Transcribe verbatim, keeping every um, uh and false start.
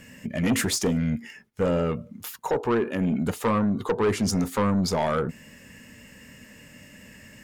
and interesting the corporate and the firm, the corporations and the firms are.